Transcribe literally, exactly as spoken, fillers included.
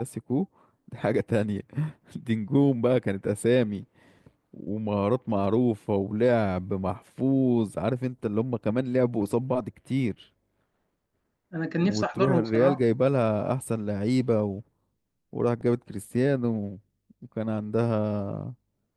كلاسيكو دي حاجة تانية. دي نجوم بقى، كانت أسامي ومهارات معروفة ولعب محفوظ، عارف انت اللي هم كمان لعبوا قصاد بعض كتير. انا كان نفسي وتروح احضرهم الريال بصراحه. جايبه لها أحسن لعيبة و... وراح جابت كريستيانو، وكان عندها